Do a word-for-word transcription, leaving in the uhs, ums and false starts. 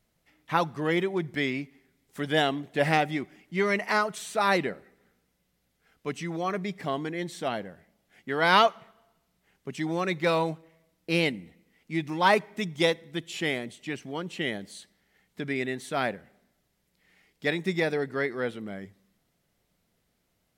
How great it would be for them to have you. You're an outsider, but you want to become an insider. You're out, but you want to go in. You'd like to get the chance, just one chance, to be an insider. Getting together a great resume